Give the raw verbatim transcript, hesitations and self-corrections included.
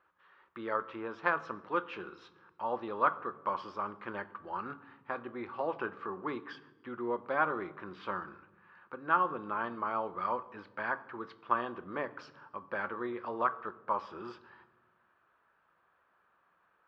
B R T has had some glitches. All the electric buses on Connect One had to be halted for weeks due to a battery concern. But now the nine-mile route is back to its planned mix of battery electric buses